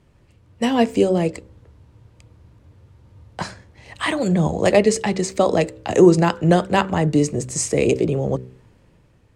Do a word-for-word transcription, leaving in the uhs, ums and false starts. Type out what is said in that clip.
now I feel like, I don't know. Like, I just, I just felt like it was not, not, not my business to say if anyone was